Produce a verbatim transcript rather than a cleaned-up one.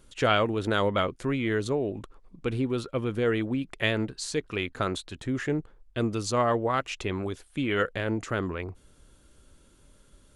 The child was now about three years old, but he was of a very weak and sickly constitution, and the Tsar watched him with fear and trembling.